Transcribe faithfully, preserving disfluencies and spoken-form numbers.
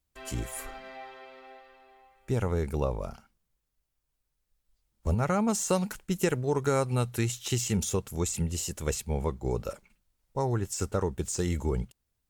Тиф. Первая глава. Панорама Санкт-Петербурга тысяча семьсот восемьдесят восьмого года. По улице торопится Игонькин.